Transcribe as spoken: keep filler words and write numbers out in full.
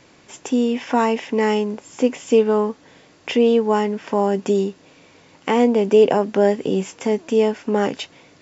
T five nine six Zero three one four D and Date of birth IS thirtieth March